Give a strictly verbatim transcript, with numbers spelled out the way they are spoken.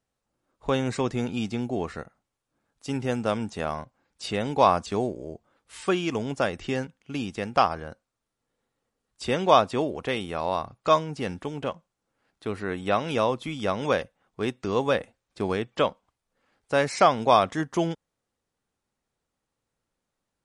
欢迎收听易经故事。今天咱们讲乾卦九五，飞龙在天，利见大人。乾卦九五这一爻啊，刚健中正，就是阳爻居阳位为得位，就为正，在上卦之中。